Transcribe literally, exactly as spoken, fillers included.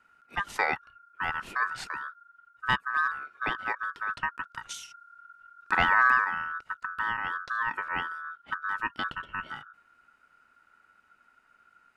He felt rather furiously that men might want me to interpret this, but I knew that the bare idea of writing had never entered her head.